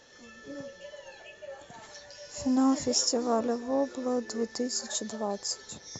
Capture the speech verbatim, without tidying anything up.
финал фестиваля вобла две тысячи двадцать